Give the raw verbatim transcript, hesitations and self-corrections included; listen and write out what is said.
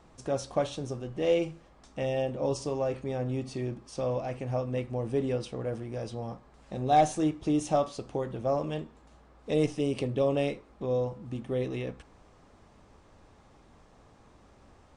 discuss questions of the day, and also like me on YouTube so I can help make more videos for whatever you guys want. And lastly, please help support development. Anything you can donate will be greatly appreciated.